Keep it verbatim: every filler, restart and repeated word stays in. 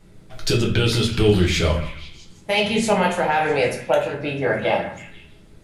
to the Business Builder Show. Thank you so much for having me. It's a pleasure to be here again.